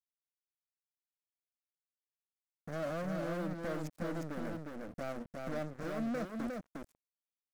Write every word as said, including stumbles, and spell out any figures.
Ha, aynen öyle bir tehlikeli dönem. Yani beğenmek